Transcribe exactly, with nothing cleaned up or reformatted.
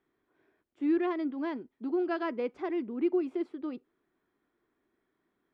주유를 하는 동안 누군가가 내 차를 노리고 있을 수도 있다.